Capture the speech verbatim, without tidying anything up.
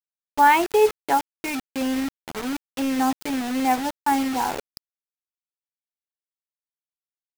Why did Doctor Jameson in Nottingham never find out?